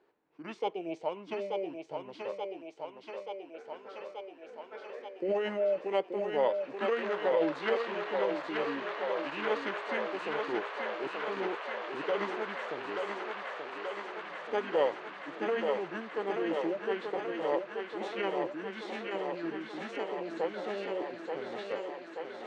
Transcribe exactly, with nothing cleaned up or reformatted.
ふるさとの三条の三条の三条講演を行ったのがウクライナから小千谷市に避難しているイリナ・シェフチェンコさんと夫のミタル・ソリツさんです。ふたりはウクライナの文化などを紹介したほか、ロシアの軍事侵攻によるふるさとの惨状を訴えました。